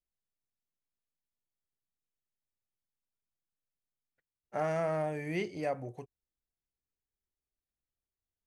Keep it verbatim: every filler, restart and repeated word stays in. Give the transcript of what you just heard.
Ah, oui, il y a beaucoup.